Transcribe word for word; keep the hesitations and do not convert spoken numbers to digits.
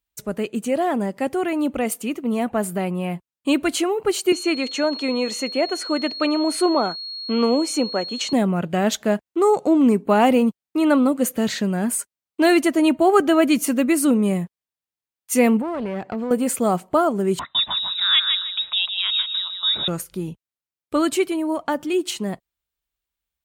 деспота и тирана, который не простит мне опоздания. И почему почти все девчонки университета сходят по нему с ума? Ну, симпатичная мордашка, ну, умный парень, не намного старше нас. Но ведь это не повод доводить все до безумия. Тем более Владислав Павлович жесткий. Получить у него отлично.